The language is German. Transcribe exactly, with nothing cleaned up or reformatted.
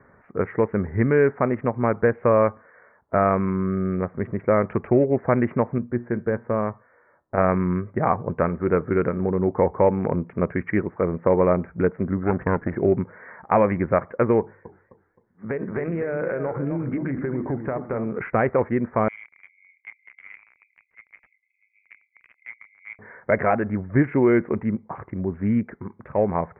äh, Schloss im Himmel fand ich nochmal besser. Ähm, lass mich nicht sagen, Totoro fand ich noch ein bisschen besser. Ähm, ja, und dann würde, würde dann Mononoke auch kommen und natürlich Chihiros Reise ins Zauberland, letzten Glühwürmchen natürlich oben. Aber wie gesagt, also wenn, wenn ihr noch nie einen Ghibli-Film geguckt habt, dann steigt auf jeden Fall. Weil gerade die Visuals und die, ach, die Musik, traumhaft.